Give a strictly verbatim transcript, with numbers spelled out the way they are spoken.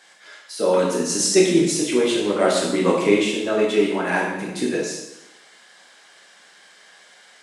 So it's, it's a sticky situation in regards to relocation. Nelly J, you want to add anything to this?